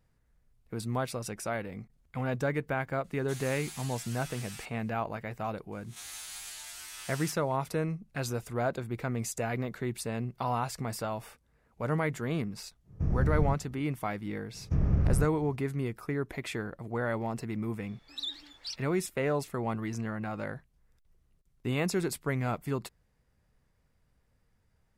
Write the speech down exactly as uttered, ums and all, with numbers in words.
It was much less exciting. And when I dug it back up the other day, almost nothing had panned out like I thought it would. Every so often, as the threat of becoming stagnant creeps in, I'll ask myself, what are my dreams? Where do I want to be in five years? As though it will give me a clear picture of where I want to be moving. It always fails for one reason or another. The answers that spring up feel... T-